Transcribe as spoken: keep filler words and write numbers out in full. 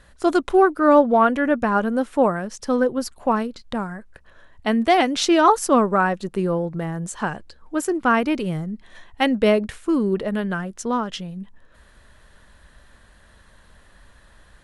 So the poor girl wandered about in the forest till it was quite dark, and then she also arrived at the old man's hut, was invited in, and begged food and a night's lodging.